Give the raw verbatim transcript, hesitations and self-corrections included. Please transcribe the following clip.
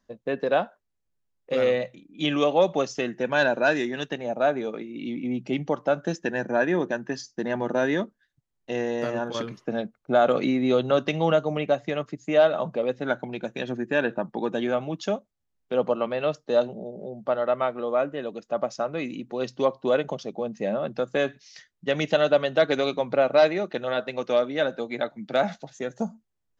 etcétera. Claro. Eh, y luego, pues el tema de la radio. Yo no tenía radio y, y, y qué importante es tener radio, porque antes teníamos radio. Eh, Tal no sé qué cual. es tener, claro, y digo, no tengo una comunicación oficial, aunque a veces las comunicaciones oficiales tampoco te ayudan mucho, pero por lo menos te dan un, un panorama global de lo que está pasando y, y puedes tú actuar en consecuencia, ¿no? Entonces, ya me hice nota mental que tengo que comprar radio, que no la tengo todavía, la tengo que ir a comprar, por cierto.